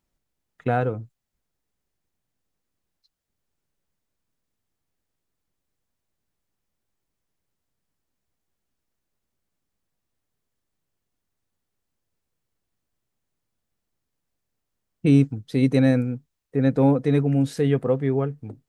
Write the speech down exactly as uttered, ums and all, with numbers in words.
Claro, y sí, tienen, tiene todo, tiene como un sello propio igual.